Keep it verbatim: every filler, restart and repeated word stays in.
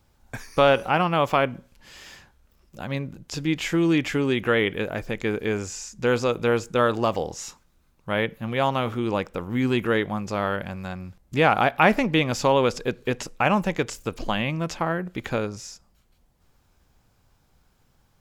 But I don't know if I'd, I mean, to be truly, truly great, I think is, there's a, there's, there are levels, right? And we all know who like the really great ones are. And then, yeah, I, I think being a soloist, it, it's, I don't think it's the playing that's hard, because